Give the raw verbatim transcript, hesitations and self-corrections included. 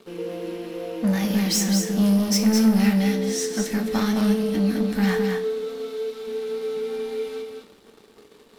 Let yourself use your awareness of your body and your breath.